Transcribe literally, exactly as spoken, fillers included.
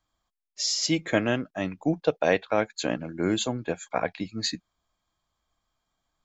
Sie können ein guter Beitrag zu einer Lösung der fraglichen Situation sein.